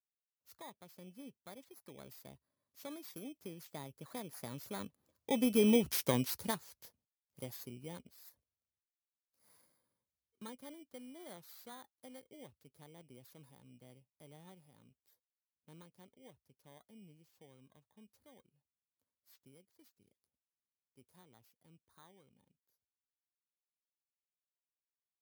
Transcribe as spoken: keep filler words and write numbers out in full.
skapas en djupare förståelse som i sin tur stärker självkänslan och bygger motståndskraft, resiliens. Man kan inte lösa eller återkalla det som händer eller har hänt, men man kan återta en ny form av kontroll, steg för steg. Det kallas empowerment.